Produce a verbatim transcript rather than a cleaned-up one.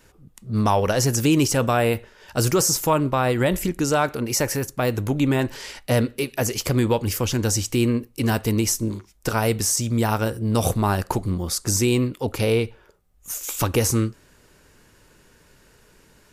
mau. Da ist jetzt wenig dabei. Also du hast es vorhin bei Renfield gesagt und ich sag's jetzt bei The Boogeyman. Ähm, also ich kann mir überhaupt nicht vorstellen, dass ich den innerhalb der nächsten drei bis sieben Jahre nochmal gucken muss. Gesehen, okay, vergessen.